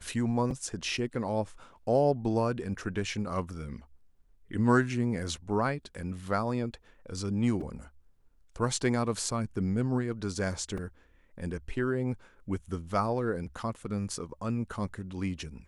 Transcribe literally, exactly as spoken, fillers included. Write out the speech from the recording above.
few months had shaken off all blood and tradition of them, emerging as bright and valiant as a new one, thrusting out of sight the memory of disaster and appearing with the valor and confidence of unconquered legion.